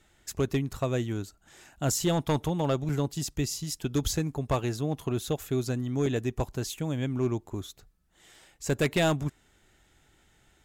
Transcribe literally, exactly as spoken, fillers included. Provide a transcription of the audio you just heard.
exploiter une travailleuse. Ainsi entend-on dans la bouche d'antispécistes d'obscènes comparaisons entre le sort fait aux animaux et la déportation et même l'Holocauste. S'attaquer à un boucher